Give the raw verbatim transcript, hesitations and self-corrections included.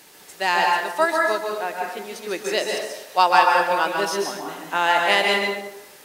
that the first book uh, continues to exist while I'm working on this one. Uh, and in